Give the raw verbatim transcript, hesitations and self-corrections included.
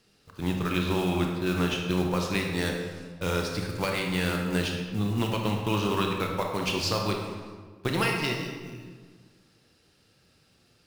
нейтрализовывать, значит, его последнее э, стихотворение, значит, ну, ну потом тоже вроде как покончил с собой. Понимаете,